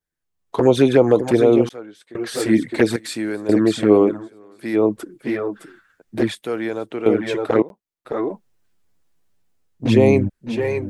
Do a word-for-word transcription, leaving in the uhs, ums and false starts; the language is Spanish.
¿Cómo se llama los dinosaurios que, exhi- que se exhiben en el Museo Field, Field de Historia Natural de Chicago? Chicago. Jane, Jane